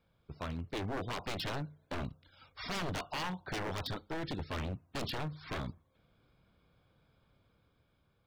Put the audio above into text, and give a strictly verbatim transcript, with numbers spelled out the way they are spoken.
发音被弱化变成 m， from 的 r 可以弱化成 o 这个发音变成 from。